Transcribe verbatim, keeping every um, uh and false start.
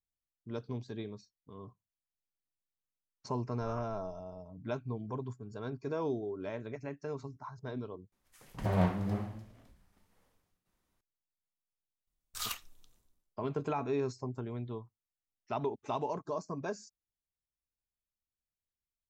بلاتنوم تلاتة مثلا، اه. وصلت انا بقى بلاتنوم برضو من زمان كده، ورجعت لعبت تاني، وصلت حاجه اسمها ايميرالد. طب انت بتلعب ايه يا اسطى انت اليومين دول؟ بتلعبوا بتلعبوا ارك اصلا بس؟